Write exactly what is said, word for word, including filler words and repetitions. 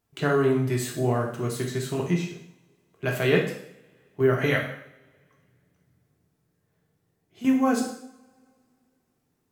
carrying this war to a successful issue. Lafayette, we are here. He was